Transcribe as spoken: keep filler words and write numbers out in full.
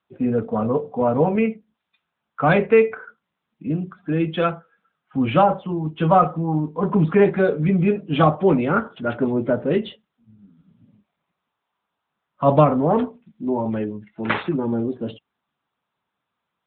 Fira cu aromii, Caitec, scrie aici, Fujatsu, ceva cu, oricum scrie că vin din Japonia, dacă vă uitați aici. Habar nu am, nu am mai folosit, nu am mai văzut așa.